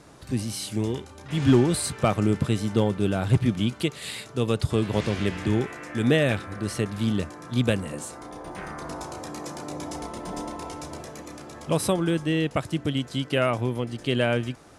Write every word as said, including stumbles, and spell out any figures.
Position Biblos par le président de la République. Dans votre Grand Angle Hebdo, le maire de cette ville libanaise. L'ensemble des partis politiques a revendiqué la victoire